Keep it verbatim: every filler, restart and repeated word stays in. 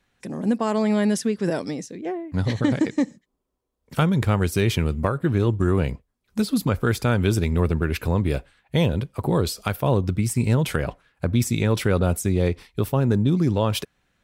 Going to run the bottling line this week without me, so yay. All right. I'm in conversation with Barkerville Brewing. This was my first time visiting northern British Columbia, and, of course, I followed the B C Ale Trail. At b c ale trail dot c a, you'll find the newly launched